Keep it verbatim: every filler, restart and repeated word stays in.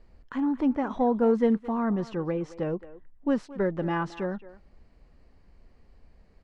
"I don't think that hole goes in far, Mister Raystoke," whispered the master.